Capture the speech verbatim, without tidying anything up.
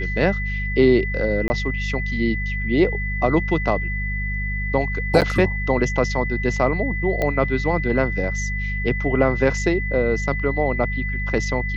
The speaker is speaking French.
de mer et euh, la solution qui est diluée à l'eau potable. Donc, en fait, dans les stations de dessalement, nous, on a besoin de l'inverse. Et pour l'inverser, euh, simplement, on applique une pression qui